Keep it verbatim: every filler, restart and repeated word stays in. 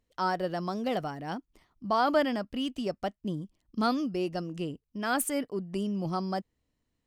ಆರರ ಮಂಗಳವಾರ, ಬಾಬರನ ಪ್ರೀತಿಯ ಪತ್ನಿ ಮ್ಹಮ್ ಬೇಗಂಗೆ ನಾಸಿರ್-ಉದ್-ದಿನ್ ಮುಹಮ್ಮದ್